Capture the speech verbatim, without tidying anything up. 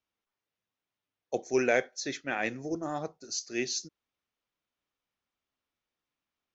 Obwohl Leipzig mehr Einwohner hat, ist Dresden